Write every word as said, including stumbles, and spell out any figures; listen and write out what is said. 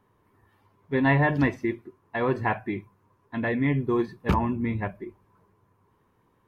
When I had my sip, I was happy, and I made those around me happy.